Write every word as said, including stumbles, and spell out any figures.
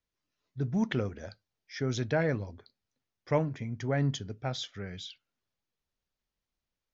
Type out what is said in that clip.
The bootloader shows a dialog, prompting to enter the passphrase.